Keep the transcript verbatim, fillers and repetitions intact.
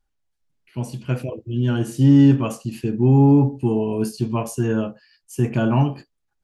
Je pense qu'il préfère venir ici parce qu'il fait beau, pour aussi voir ses, euh, ses calanques.